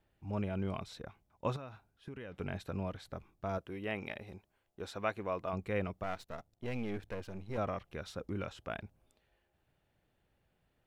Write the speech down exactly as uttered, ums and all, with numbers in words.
monia nyansseja. Osa syrjäytyneistä nuorista päätyy jengeihin, jossa väkivalta on keino päästä jengiyhteisön hierarkiassa ylöspäin.